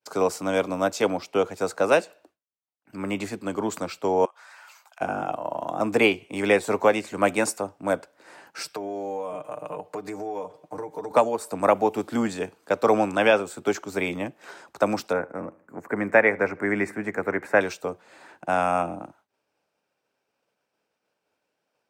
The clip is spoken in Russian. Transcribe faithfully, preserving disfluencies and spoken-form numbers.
высказался, наверное, на тему, что я хотел сказать. Мне действительно грустно, что Андрей является руководителем агентства МЭД, что под его руководством работают люди, которым он навязывает свою точку зрения, потому что в комментариях даже появились люди, которые писали, что